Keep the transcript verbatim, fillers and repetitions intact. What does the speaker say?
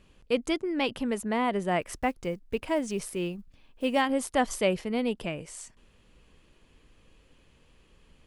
It didn't make him as mad as I expected, because, you see, he got his stuff safe in any case.